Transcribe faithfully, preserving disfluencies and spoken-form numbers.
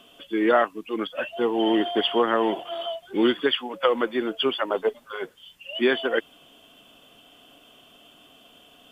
يعرفوا تونس اكثر ويكتشفوها ويكتشفوا تو مدينه سوسه مازالت ياسر